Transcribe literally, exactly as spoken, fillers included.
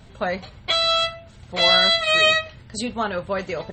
Play. Four, three. Because you'd want to avoid the open.